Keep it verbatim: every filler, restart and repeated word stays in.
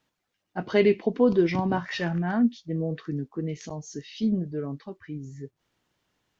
Après les propos de Jean-Marc Germain qui démontrent une connaissance fine de l'entreprise.